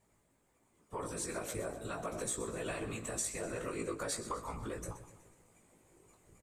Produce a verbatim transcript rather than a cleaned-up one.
Por desgracia, la parte sur de la ermita se ha derruido casi por completo.